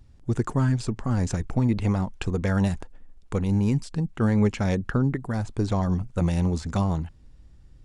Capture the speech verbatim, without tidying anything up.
With a cry of surprise, I pointed him out to the baronet, but in the instant during which I had turned to grasp his arm, the man was gone.